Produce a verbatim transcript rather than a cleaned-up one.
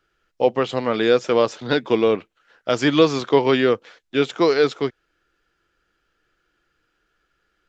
o personalidad se basa en el color. Así los escojo yo. Yo esco escogí